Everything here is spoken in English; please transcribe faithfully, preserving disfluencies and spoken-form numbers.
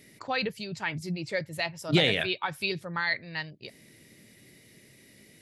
quite a few times, didn't he, throughout this episode? Yeah, like, yeah. I, feel, I feel for Martin, and yeah.